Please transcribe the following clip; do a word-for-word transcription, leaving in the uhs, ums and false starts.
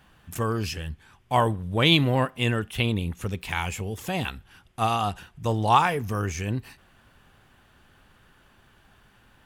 version are way more entertaining for the casual fan. Uh, the live version